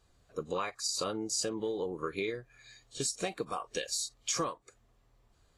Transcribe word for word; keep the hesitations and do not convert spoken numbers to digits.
The black sun symbol over here. Just think about this. Trump.